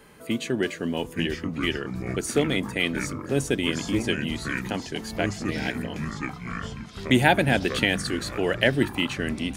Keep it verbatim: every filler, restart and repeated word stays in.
feature-rich remote for your computer, but still maintain the simplicity and ease of use you've come to expect from the iPhone. We haven't had the chance to explore every feature in detail